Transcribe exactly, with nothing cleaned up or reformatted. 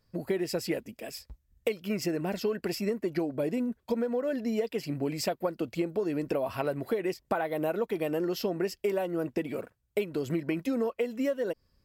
Mujeres asiáticas. El quince de marzo, el presidente Joe Biden conmemoró el día que simboliza cuánto tiempo deben trabajar las mujeres para ganar lo que ganan los hombres el año anterior. En dos mil veintiuno, el Día de la